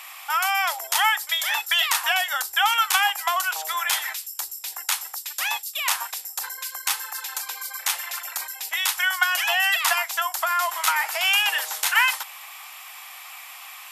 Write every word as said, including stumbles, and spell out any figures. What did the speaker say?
All right, me, you big dagger Dolomite motor scooter. He threw my legs back so far over my head and split.